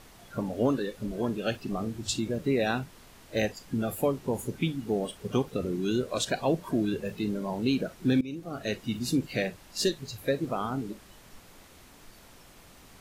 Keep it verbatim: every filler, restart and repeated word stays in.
kommer rundt, og jeg kommer rundt i rigtig mange butikker, det er, at når folk går forbi vores produkter derude og skal afkode, at det er med magneter, med mindre at de ligesom kan selv kan tage fat i varen,